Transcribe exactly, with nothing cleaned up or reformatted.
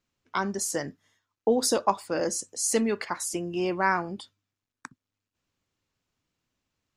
Anderson also offers simulcasting year-round.